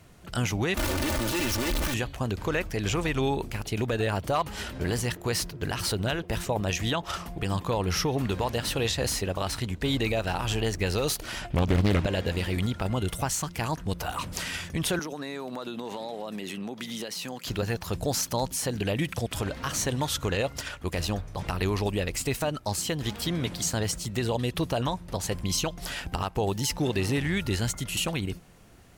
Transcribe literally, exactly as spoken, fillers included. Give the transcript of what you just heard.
Un jouet pour déposer les jouets de plusieurs points de collecte. El Jovelo, quartier Lobadère à Tarbes, le Laser Quest de l'Arsenal, Perform à Juillan, ou bien encore le showroom de Bordère-sur-les-Chesses et la brasserie du Pays des Gaves à Argelès-Gazost. L'an dernier, la balade avait réuni pas moins de trois cent quarante motards. Une seule journée au mois de novembre, mais une mobilisation qui doit être constante, celle de la lutte contre le harcèlement scolaire. L'occasion d'en parler aujourd'hui avec Stéphane, ancienne victime, mais qui s'investit désormais totalement dans cette mission. Par rapport au discours des élus, des institutions, il est